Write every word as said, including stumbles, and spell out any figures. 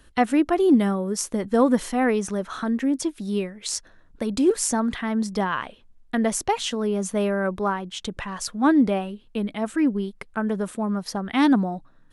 Everybody knows that though the fairies live hundreds of years, they do sometimes die, and especially as they are obliged to pass one day in every week under the form of some animal,